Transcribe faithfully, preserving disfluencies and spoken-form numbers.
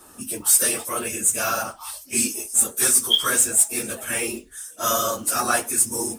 He can stay in front of his guy. He is a physical presence in the paint. Um, I like this move.